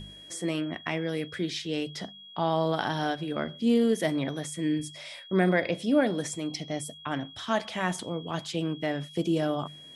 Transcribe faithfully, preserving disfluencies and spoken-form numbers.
Listening, I really appreciate all of your views and your listens. Remember, if you are listening to this on a podcast or watching the video